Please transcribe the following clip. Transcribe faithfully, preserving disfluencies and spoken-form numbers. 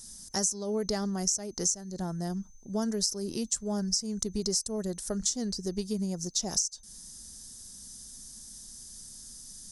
As lower down my sight descended on them, wondrously each one seemed to be distorted from chin to the beginning of the chest.